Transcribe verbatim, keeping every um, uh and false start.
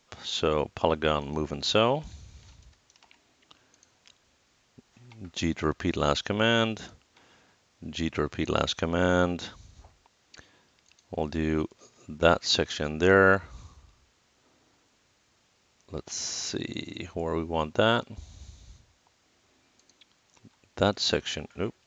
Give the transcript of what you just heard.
So polygon move and so. G to repeat last command. G to repeat last command. We'll do that section there. Let's see where we want that. That section, oop,